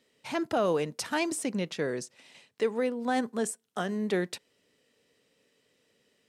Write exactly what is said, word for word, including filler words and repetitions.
tempo and time signatures, the relentless undertone